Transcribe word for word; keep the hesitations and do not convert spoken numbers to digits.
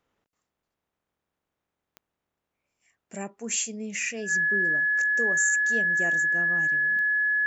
пропущенные шесть было кто с кем я разговариваю